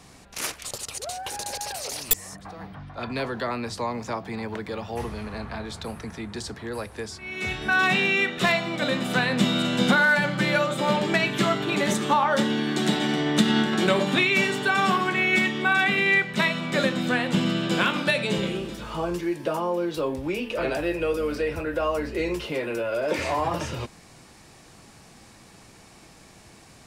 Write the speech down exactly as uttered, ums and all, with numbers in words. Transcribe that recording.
I've never gone this long without being able to get a hold of him, and I just don't think they'd disappear like this. My pangolin friend, her embryos won't make your penis hard. No, please don't eat my pangolin friend. I'm begging you. one hundred dollars a week? And I didn't know there was eight hundred dollars in Canada. That's awesome.